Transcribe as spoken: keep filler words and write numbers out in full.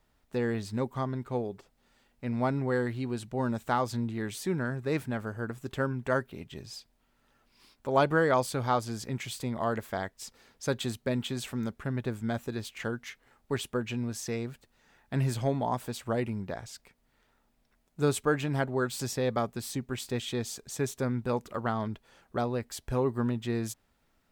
There is no common cold. In one where he was born a thousand years sooner, they've never heard of the term Dark Ages. The library also houses interesting artifacts, such as benches from the primitive Methodist church where Spurgeon was saved, and his home office writing desk. Though Spurgeon had words to say about the superstitious system built around relics, pilgrimages,